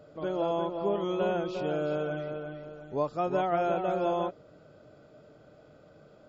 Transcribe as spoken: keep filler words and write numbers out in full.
له كل شيء وخضع له